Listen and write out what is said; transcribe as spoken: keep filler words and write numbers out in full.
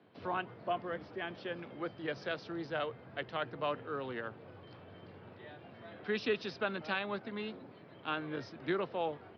Front bumper extension with the accessories out I talked about earlier. Appreciate you spending time with me on this beautiful